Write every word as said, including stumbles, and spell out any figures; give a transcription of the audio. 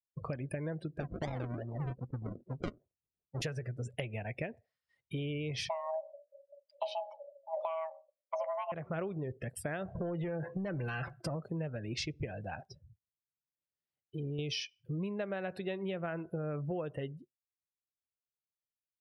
a kariták nem tudták felvenni ezeket a dolgokat, és ezeket az egereket, és ezek az egerek már úgy nőttek fel, hogy nem láttak nevelési példát. És mindemellett ugye nyilván volt egy